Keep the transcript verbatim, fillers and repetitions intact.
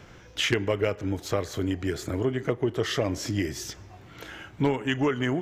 чем богатому в Царство Небесное. Вроде какой-то шанс есть. Но игольный